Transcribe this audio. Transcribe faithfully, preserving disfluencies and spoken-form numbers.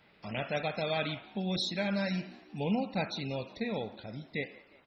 あなた方は律法を知らない者たちの手を借りて、